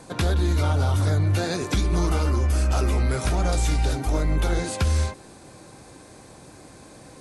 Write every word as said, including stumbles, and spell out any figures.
Que diga la gente, ignóralo, a lo mejor así te encuentres.